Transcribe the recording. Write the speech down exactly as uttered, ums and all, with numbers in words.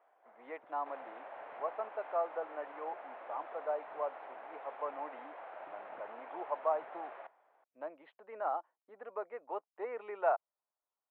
ವಿಯೆಟ್ನಾಮಲ್ಲಿ ವಸಂತ ಕಾಲದಲ್ಲಿ ನಡೆಯೋ ಈ ಸಾಂಪ್ರದಾಯಿಕವಾದ ಸುಗ್ಗಿ ಹಬ್ಬ ನೋಡಿ ನನ್ನ ಕಣ್ಣಿಗೂ ಹಬ್ಬ ಆಯ್ತು. ನಂಗೆ ಇಷ್ಟು ದಿನ ಇದ್ರ ಬಗ್ಗೆ ಗೊತ್ತೇ ಇರಲಿಲ್ಲ.